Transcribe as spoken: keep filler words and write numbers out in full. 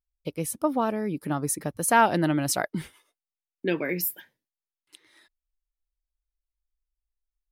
take a sip of water. You can obviously cut this out, and then I'm going to start. No worries.